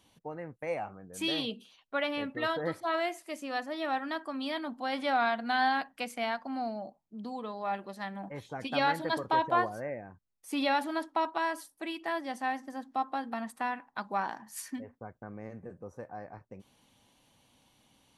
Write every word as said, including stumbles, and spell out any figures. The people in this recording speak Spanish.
ponen feas, ¿me entendés? Sí, por ejemplo, tú Entonces, sabes que si vas a llevar una comida no puedes llevar nada que sea como duro o algo, o sea, no. Si llevas exactamente unas porque se papas, aguadea. si llevas unas papas fritas, ya sabes que esas papas van a estar aguadas. Exactamente, entonces a- hasta